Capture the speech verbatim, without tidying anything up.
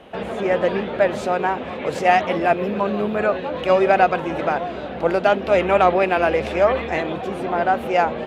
siete mil personas, o sea, en los mismos números que hoy van a participar. Por lo tanto, enhorabuena a la Legión, eh, muchísimas gracias